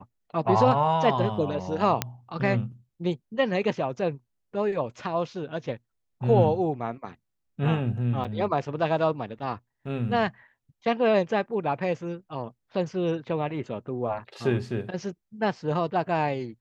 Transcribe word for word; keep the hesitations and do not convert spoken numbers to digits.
哦，比如说在德国的时候 哦，，OK，嗯你任何一个小镇都有超市，而且货嗯物满满啊嗯啊，你要嗯买什么大概都买得到。嗯，那相对而言，在布达佩斯哦，算是匈牙利首都啊，啊，是是，但是那时候大概